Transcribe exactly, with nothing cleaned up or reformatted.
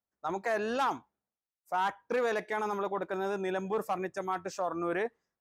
നമുക്കെല്ലാം ഫാക്ടറി വിലക്കാണ് നമ്മൾ കൊടുക്കുന്നത്. Nilambur furniture mart Shoranur